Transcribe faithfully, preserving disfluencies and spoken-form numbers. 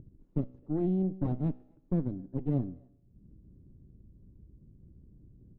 Set screen by X seven again.